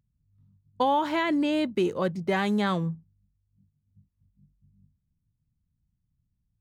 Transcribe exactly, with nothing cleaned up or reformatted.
Ọhịa n'ebe ọdịda anyanwụ.